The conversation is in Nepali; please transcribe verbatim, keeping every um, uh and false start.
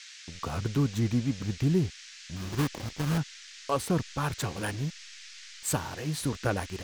घट्दो जिडिपी वृद्धिले मेरो खातामा असर पार्छ होला नि? साह्रै सुर्ता लागिरहेको छ।